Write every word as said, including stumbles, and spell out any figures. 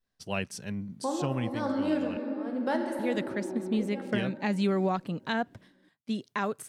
lights and so many things going on. Hear the Christmas music from yep. as you were walking up. The outs